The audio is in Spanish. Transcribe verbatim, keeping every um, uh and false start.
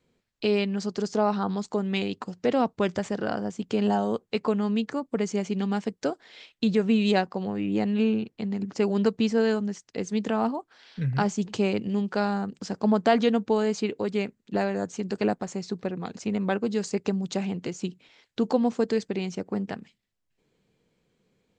Eh, nosotros trabajamos con médicos, pero a puertas cerradas, así que el lado económico, por decir así, no me afectó. Y yo vivía, como vivía en el, en el segundo piso de donde es, es mi trabajo, Ujú. así que nunca, o sea, como tal, yo no puedo decir, oye, la verdad siento que la pasé súper mal. Sin embargo, yo sé que mucha gente sí. ¿Tú cómo fue tu experiencia? Cuéntame.